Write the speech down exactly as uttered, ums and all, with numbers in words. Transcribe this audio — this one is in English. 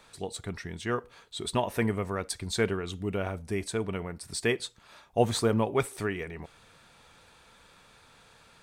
There's lots of countries in Europe, so it's not a thing I've ever had to consider as would I have data when I went to the States. Obviously, I'm not with Three anymore.